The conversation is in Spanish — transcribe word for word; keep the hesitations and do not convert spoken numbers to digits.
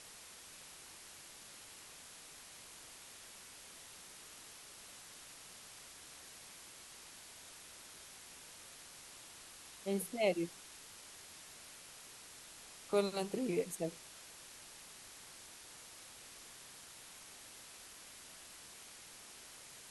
En serio, con la trivia, exacto.